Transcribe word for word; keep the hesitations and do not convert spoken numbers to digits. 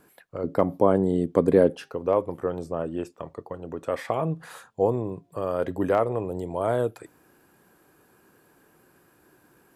компаний, подрядчиков, да, вот, например, не знаю, есть там какой-нибудь Ашан, он регулярно нанимает